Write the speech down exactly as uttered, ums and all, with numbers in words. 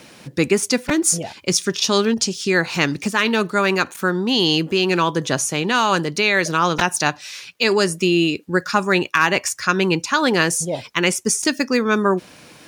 The biggest difference yeah. is for children to hear him. Because I know growing up for me, being in all the Just Say No and the dares and all of that stuff, it was the recovering addicts coming and telling us. Yeah. And I specifically remember